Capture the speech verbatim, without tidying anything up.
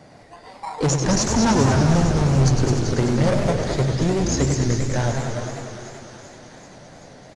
Estás colaborando con nuestro primer objetivo segmentado.